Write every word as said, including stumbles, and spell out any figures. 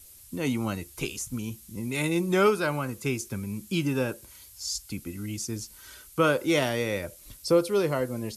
No, you want to taste me. And, and it knows I want to taste them and eat it up. Stupid Reese's. But yeah, yeah, yeah. So it's really hard when there's